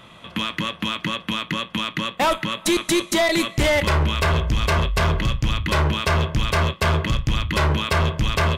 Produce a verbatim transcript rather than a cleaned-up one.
É o D J L T.